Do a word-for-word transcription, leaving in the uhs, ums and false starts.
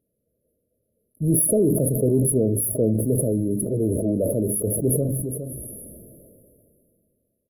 Jista' jikkategorizzaw skont l-etajiet u l-irħula tal-istess li